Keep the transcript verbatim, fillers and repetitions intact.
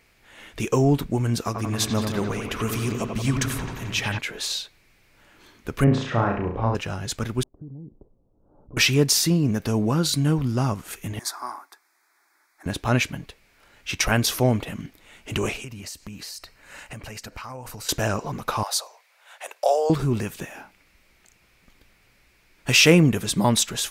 The old woman's ugliness melted away to reveal a beautiful enchantress. The prince tried to apologize, but it was too late. For she had seen that there was no love in his heart, and as punishment, she transformed him into a hideous beast and placed a powerful spell on the castle and all who lived there. Ashamed of his monstrous